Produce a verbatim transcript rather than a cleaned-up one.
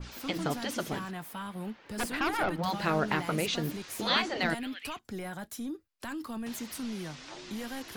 and self-discipline. The power of willpower affirmations lies in their ability. Top-Lehrerteam, dann kommen Sie zu mir. Ihre